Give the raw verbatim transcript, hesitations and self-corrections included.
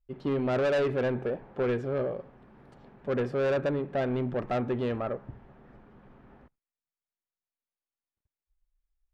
Y Kimimaro era diferente, por eso, por eso era tan, tan importante Kimimaro.